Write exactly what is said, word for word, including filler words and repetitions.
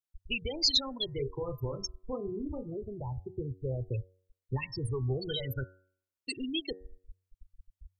die deze zomer het decor vormt voor een nieuwe hedendaagse kunstwerken. Laat je verwonderen en ver... De unieke